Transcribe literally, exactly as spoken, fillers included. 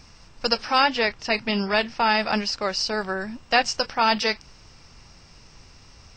For the project, type in red five underscore server. That's the project